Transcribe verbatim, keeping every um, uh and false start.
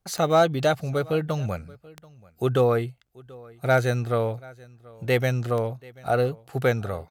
साबा बिदा-फंबायफोर दंमोन - उदय, राजेन्द्र, देवेन्द्र आरो भुपेन्द्र।